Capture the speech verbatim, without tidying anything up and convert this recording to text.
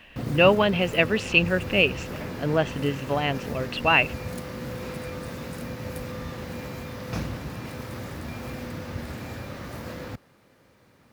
No one has ever seen her face, unless it is the landlord's wife.